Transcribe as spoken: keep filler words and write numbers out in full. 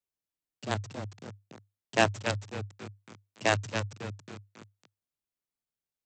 quatre, quatre, quatre, quatre,